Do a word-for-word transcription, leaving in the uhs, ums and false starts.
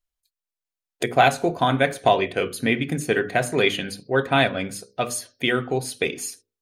The classical convex polytopes may be considered tessellations or tilings of spherical space.